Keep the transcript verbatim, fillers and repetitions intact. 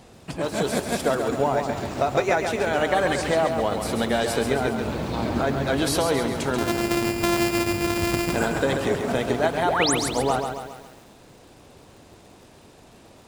Let's just start with why. Uh, but yeah, I cheated. I got in a cab once, and the guy said, "Yeah, I, I, I just saw you in turn." And I thank you, thank you. That happens a lot.